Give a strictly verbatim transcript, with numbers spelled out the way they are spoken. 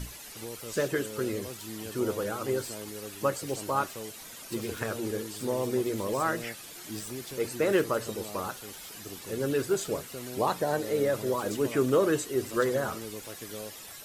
Center is pretty intuitively obvious. Flexible spot, you can have either small, medium, or large. Expanded flexible spot. And then there's this one, lock on A F wide, which you'll notice is grayed out.